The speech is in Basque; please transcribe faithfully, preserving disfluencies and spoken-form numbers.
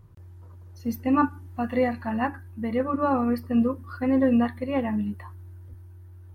Sistema patriarkalak bere burua babesten du genero indarkeria erabilita.